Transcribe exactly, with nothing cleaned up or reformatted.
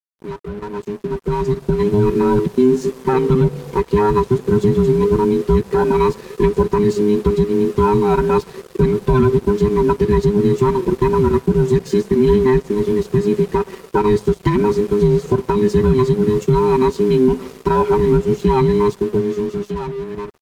el fortalecimiento, el seguimiento a marcas, bueno, todo lo que concierne a materia de seguridad ciudadana, porque bueno, los recursos existen y hay una definición específica para estos temas, entonces es fortalecer la seguridad ciudadana, así mismo trabajar en lo social, en las composición social,